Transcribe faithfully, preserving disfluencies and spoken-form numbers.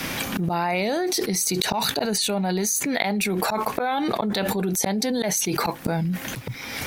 Wilde ist die Tochter des Journalisten Andrew Cockburn und der Produzentin Leslie Cockburn.